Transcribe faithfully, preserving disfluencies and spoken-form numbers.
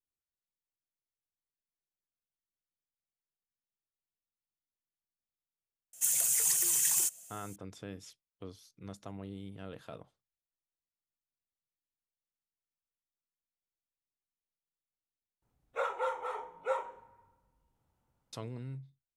Ah, entonces, pues no está muy alejado. Son